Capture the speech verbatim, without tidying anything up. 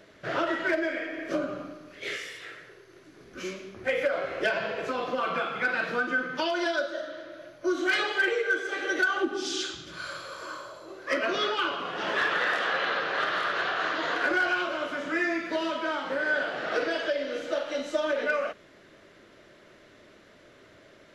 I'll just be a minute. Hey, Phil. Yeah? It's all clogged up. You got that plunger? Oh, yeah. It was right over here a second ago. It blew up. And that outhouse is really clogged up. Yeah. And that thing was stuck inside. I know it.